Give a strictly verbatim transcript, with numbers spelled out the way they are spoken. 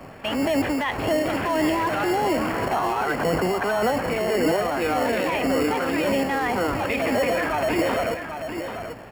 Been from about two to four in the afternoon. Oh, I reckon we can work around that. Yeah, yeah, yeah. Okay, that's really nice.